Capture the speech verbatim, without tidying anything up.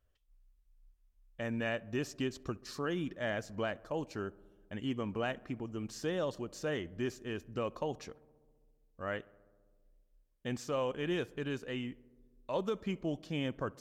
and that this gets portrayed as Black culture, and even Black people themselves would say this is the culture, right? And so it is. It is a, other people can